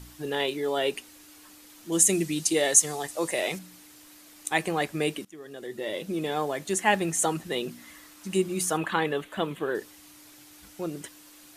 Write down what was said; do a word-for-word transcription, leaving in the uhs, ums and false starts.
the night, you're like listening to B T S and you're like, okay, I can like make it through another day, you know, like just having something to give you some kind of comfort when the